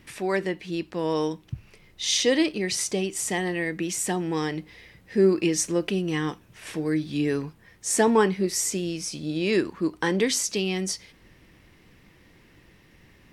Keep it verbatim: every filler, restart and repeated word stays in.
for the people, shouldn't your state senator be someone who is looking out for you? Someone who sees you, who understands